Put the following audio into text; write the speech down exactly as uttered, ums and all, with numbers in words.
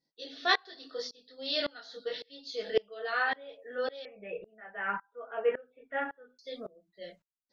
Il fatto di costituire una superficie irregolare lo rende inadatto a velocità sostenute.